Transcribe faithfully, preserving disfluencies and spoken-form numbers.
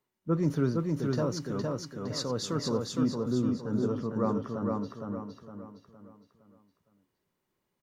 Looking through, looking through the telescope, telescope, they saw a circle of circle of blue and a little brown cloud.